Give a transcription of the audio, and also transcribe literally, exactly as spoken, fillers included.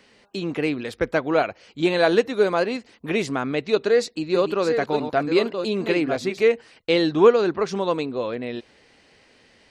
increíble, espectacular. Y en el Atlético de Madrid, Griezmann metió tres y dio otro de tacón, también increíble. Así que el duelo del próximo domingo en el